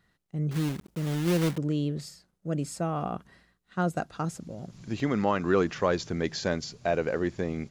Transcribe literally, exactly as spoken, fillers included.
and he you know, really believes what he saw. How's that possible? The human mind really tries to make sense out of everything